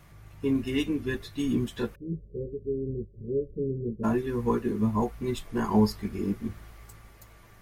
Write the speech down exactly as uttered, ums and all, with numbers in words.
Hingegen wird die im Statut vorgesehene Bronzene Medaille heute überhaupt nicht mehr ausgegeben.